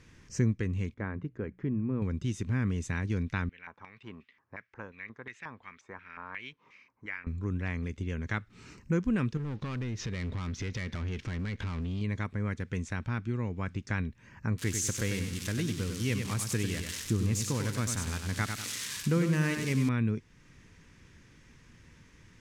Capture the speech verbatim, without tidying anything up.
ซึ่งเป็นเหตุการณ์ที่เกิดขึ้นเมื่อวันที่สิบห้าเมษายนตามเวลาท้องถิ่นและเพลิงนั้นก็ได้สร้างความเสียหายอย่างรุนแรงเลยทีเดียวนะครับโดยผู้นำทั่วโลกก็ได้แสดงความเสียใจต่อเหตุไฟไหม้คราวนี้นะครับไม่ว่าจะเป็นสหภาพยุโรปวาติกันอังกฤษสเปนอิตาลีเบลเยียมออสเตรียยูเนสโกและก็สหรัฐนะครับโดยนายเอ็มมานู